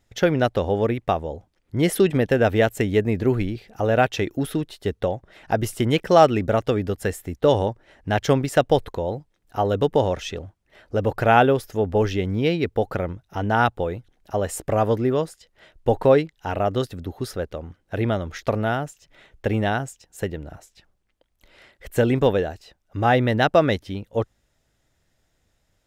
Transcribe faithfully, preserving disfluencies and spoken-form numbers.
Čo im na to hovorí Pavol? Nesúďme teda viacej jedných druhých, ale radšej usúďte to, aby ste nekládli bratovi do cesty toho, na čom by sa potkol, alebo pohoršil. Lebo kráľovstvo Božie nie je pokrm a nápoj, ale spravodlivosť, pokoj a radosť v Duchu Svetom. Rimanom štrnásť, trinásť, sedemnásť. Chcel im povedať, majme na pamäti, o